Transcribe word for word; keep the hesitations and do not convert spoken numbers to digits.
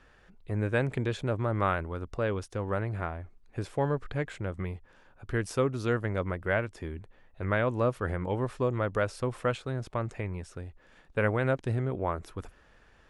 In the then condition of my mind, where the play was still running high, his former protection of me appeared so deserving of my gratitude, and my old love for him overflowed my breast so freshly and spontaneously, that I went up to him at once with